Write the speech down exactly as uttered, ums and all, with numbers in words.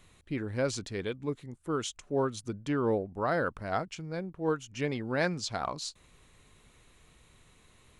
Peter hesitated, looking first towards the dear old briar patch and then towards Jenny Wren's house.